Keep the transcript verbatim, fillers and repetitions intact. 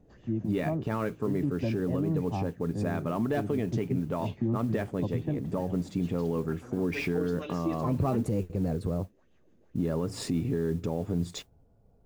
Yeah, count it for me for sure. Let me double check what it's at, but I'm definitely going to take it in the Dolphins. I'm definitely taking it. Dolphins team total over for sure. Um, I'm probably taking that as well. Yeah, let's see here. Dolphins team.